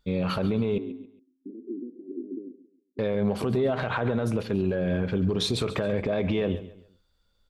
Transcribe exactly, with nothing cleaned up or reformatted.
إيه، خليني. آه، المفروض ايه اخر حاجه نازله في ال- في البروسيسور ك- كاجيال؟